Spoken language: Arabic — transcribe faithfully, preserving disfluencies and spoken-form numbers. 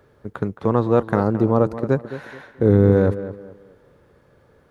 كنت وانا صغير كان عندي مرض كده. آه،